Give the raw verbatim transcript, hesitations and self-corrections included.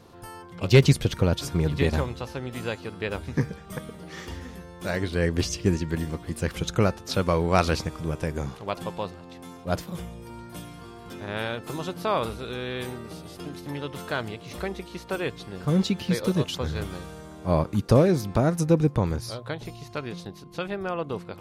Dzieci z przedszkola czasami odbieram. Dzieciom czasami lizaki odbieram. Także jakbyście kiedyś byli w okolicach przedszkola, to trzeba uważać na kudłatego. Łatwo poznać. Łatwo? E, to może co z, z, z tymi lodówkami? Jakiś kącik historyczny. Kącik historyczny. Otworzymy. O, i to jest bardzo dobry pomysł. Kącik historyczny. Co, co wiemy o lodówkach?